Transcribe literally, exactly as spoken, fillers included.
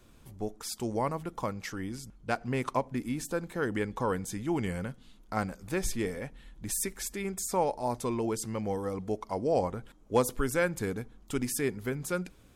books to one of the countries that make up the Eastern Caribbean Currency Union, and this year, the sixteenth Sir Arthur Lewis Memorial Book Award was presented to the Saint Vincent